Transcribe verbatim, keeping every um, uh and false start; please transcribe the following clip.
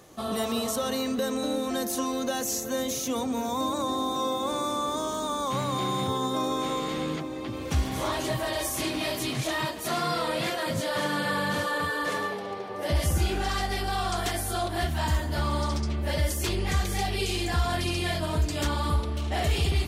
نمیذاریم بمونه تو دست شما. خاک فلسطین یه تیکه تا یه وجب، فلسطین بعدگاه صبح فردا، فلسطین نبض بیداری دنیا. ببینید